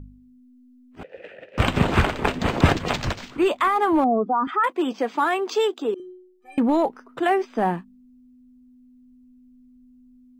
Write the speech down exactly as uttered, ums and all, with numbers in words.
The animals are happy to find Cheeky. They walk closer.